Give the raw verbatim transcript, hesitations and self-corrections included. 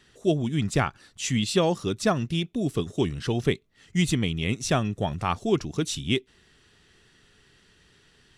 货物运价，取消和降低部分货运收费，预计每年向广大货主和企业